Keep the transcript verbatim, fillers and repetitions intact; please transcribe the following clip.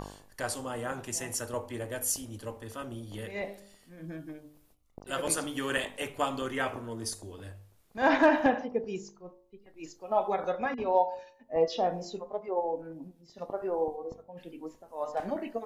casomai anche senza troppi ragazzini, troppe famiglie. Eh, mm-hmm. La cosa migliore è quando riaprono le scuole. Ti capisco, ti capisco. No, guarda, ormai io eh, cioè, mi sono proprio, mi sono proprio resa conto di questa cosa. Non ricordo